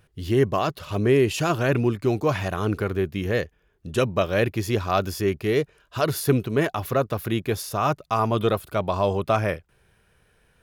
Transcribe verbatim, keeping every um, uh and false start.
یہ بات ہمیشہ غیر ملکیوں کو حیران کر دیتی ہے جب بغیر کسی حادثے کے ہر سمت میں افراتفری کے ساتھ آمد و رفت کا بہاؤ ہوتا ہے۔